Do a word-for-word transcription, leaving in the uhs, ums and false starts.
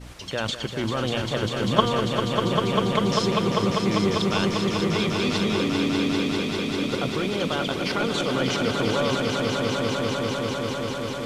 Gas could be running out of system. Bringing about a transformation of the world.